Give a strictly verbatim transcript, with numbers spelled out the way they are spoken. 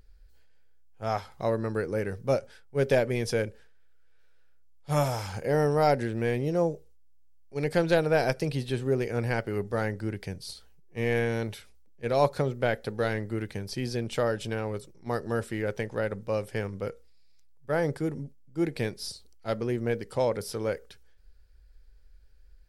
Ah, I'll remember it later. But with that being said, ah, Aaron Rodgers, man, you know, when it comes down to that, I think he's just really unhappy with Brian Gutekunst. And it all comes back to Brian Gutekunst. He's in charge now with Mark Murphy, I think, right above him. But Brian Gutekunst, I believe, made the call to select